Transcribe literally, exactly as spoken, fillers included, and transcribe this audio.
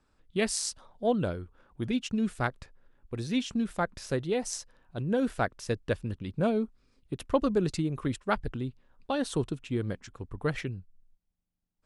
Yes or no with each new fact, but as each new fact said yes and no fact said definitely no, its probability increased rapidly by a sort of geometrical progression.